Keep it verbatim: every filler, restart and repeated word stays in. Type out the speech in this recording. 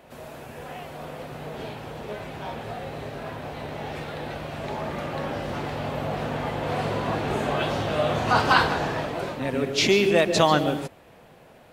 Now to achieve that time of